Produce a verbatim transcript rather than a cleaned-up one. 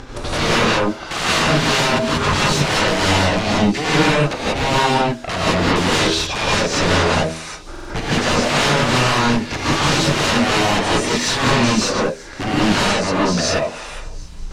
Experience it.